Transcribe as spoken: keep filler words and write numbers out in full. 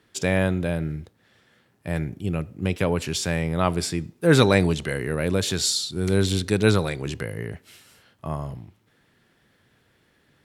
understand and and you know make out what you're saying. And obviously, there's a language barrier, right? Let's just there's just good. There's a language barrier. Um,